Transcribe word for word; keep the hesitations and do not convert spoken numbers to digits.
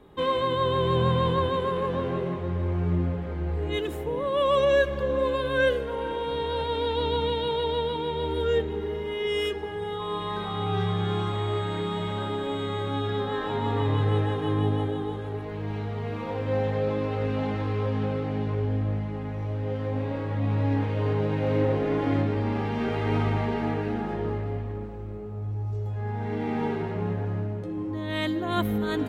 Fantasia